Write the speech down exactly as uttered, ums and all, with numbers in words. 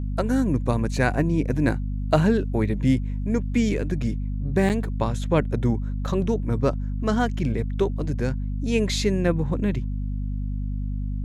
ꯑꯉꯥꯡ ꯅꯨꯄꯥꯃꯆꯥ ꯑꯅꯤ ꯑꯗꯨꯅ ꯑꯍꯜ ꯑꯣꯏꯔꯕꯤ ꯅꯨꯄꯤ ꯑꯗꯨꯒꯤ ꯕꯦꯡꯛ ꯄꯥꯁꯋꯔꯗ ꯑꯗꯨ ꯈꯪꯗꯣꯛꯅꯕ ꯃꯍꯥꯛꯀꯤ ꯂꯦꯞꯇꯣꯞ ꯑꯗꯨꯗ ꯌꯦꯡꯁꯤꯟꯅꯕ ꯍꯣꯠꯅꯔꯤ꯫